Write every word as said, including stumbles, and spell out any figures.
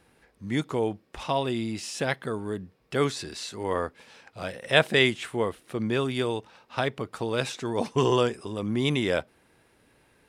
mucopolysaccharidosis, or uh, F H for familial hypercholesterolemia.